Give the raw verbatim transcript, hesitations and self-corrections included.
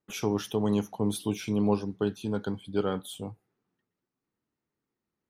что мы ни в коем случае не можем пойти на конфедерацию.